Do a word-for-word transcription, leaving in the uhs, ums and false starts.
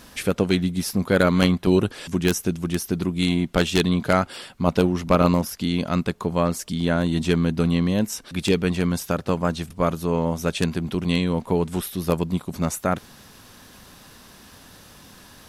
Światowej Ligi Snookera Main Tour, dwudziestego do dwudziestego drugiego października. Mateusz Baranowski, Antek Kowalski i ja jedziemy do Niemiec, gdzie będziemy startować w bardzo zaciętym turnieju, około dwustu zawodników na start.